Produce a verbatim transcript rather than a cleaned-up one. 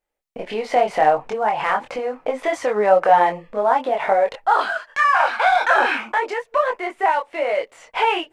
If you say so. Do I have to? Is this a real gun? Will I get hurt? Oh! I just bought this outfit! Hey!